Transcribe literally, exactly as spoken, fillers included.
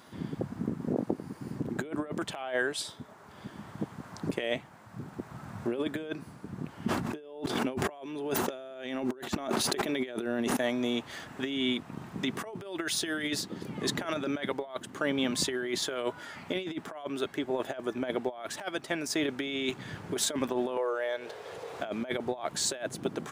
Good rubber tires. Okay, really good build. No problems with uh, you know, bricks not sticking together or anything. The the the Pro Builder series is kind of the Mega Bloks premium series, so any of the problems that people have had with Mega Bloks have a tendency to be with some of the lower end uh, Mega Bloks sets, but the